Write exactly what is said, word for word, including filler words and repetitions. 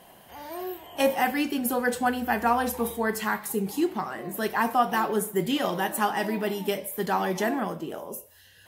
if everything's over twenty-five dollars before tax and coupons. Like, I thought that was the deal. That's how everybody gets the Dollar General deals.